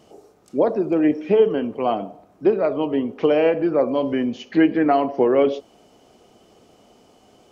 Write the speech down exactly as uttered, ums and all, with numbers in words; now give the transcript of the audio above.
What is the repayment plan? This has not been cleared. This has not been straightened out for us.